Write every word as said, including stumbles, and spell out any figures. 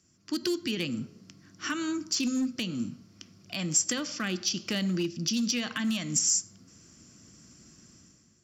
putu piring, hum chim peng, and stir-fried chicken with ginger onions.